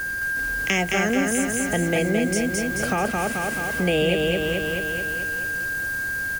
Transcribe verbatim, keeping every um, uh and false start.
Evans yn mynd, corff, neb.